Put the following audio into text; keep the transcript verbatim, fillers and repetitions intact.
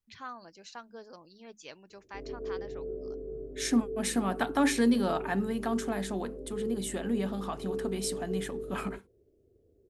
唱了，就上各种音乐节目就翻唱他那首歌。是吗？是吗？当当时那个 M V 刚出来的时候，我就是那个旋律也很好听，我特别喜欢那首歌。